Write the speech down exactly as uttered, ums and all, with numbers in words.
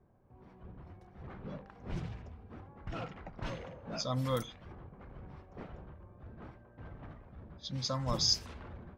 Sen böyle. Şimdi sen varsın.